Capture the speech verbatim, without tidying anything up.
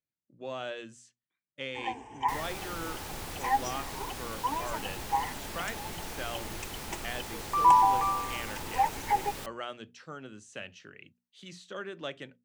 was a writer, philosopher, artist who described himself as a socialist anarchist around the turn of the century. He started like an